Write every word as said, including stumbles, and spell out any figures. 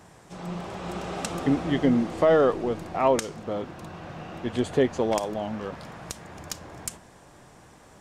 You can, you can fire it without it, but it just takes a lot longer.